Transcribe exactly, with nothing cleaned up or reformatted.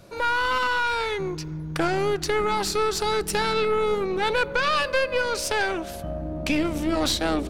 Mind! Go to Russell's hotel room and abandon yourself. Give yourself